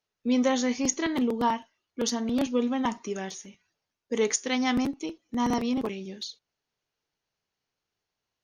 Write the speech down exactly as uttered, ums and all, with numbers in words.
Mientras registran el lugar, los anillos vuelven a activarse, pero extrañamente nada viene por ellos.